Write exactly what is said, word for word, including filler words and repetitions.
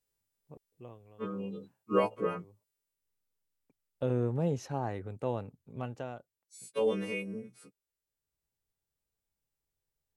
ลองลองเอดูอลองลองดูเออไม่ใช่คุณต้นมันจะ Stonehenge